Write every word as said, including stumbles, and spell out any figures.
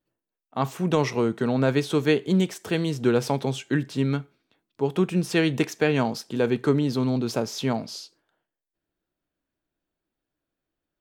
Un fou dangereux que l'on avait sauvé in extremis de la sentence ultime pour toute une série d'expériences qu'il avait commises au nom de sa science.